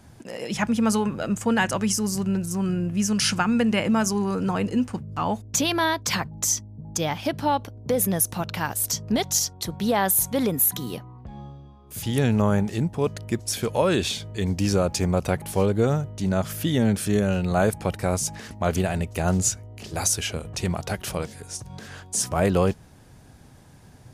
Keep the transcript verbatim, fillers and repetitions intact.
Ich habe mich immer so empfunden, als ob ich so, so, so ein, wie so ein Schwamm bin, der immer so neuen Input braucht. Thema Takt, der Hip-Hop-Business-Podcast mit Tobias Wilinski. Viel neuen Input gibt's für euch in dieser Thema-Takt-Folge, die nach vielen, vielen Live-Podcasts mal wieder eine ganz klassische Thema-Takt-Folge ist. Zwei Leute